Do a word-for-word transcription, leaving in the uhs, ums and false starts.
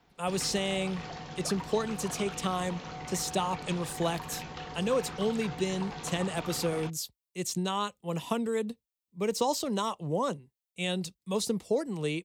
I was saying it's important to take time to stop and reflect. I know it's only been ten episodes. It's not one hundred, but it's also not one. And most importantly,